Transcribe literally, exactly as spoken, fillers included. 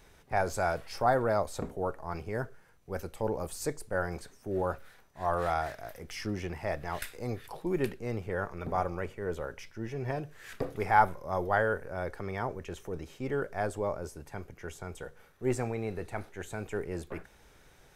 Has uh, tri-rail support on here with a total of six bearings for our uh, extrusion head. Now, included in here on the bottom right here is our extrusion head. We have a wire uh, coming out, which is for the heater as well as the temperature sensor. The reason we need the temperature sensor is because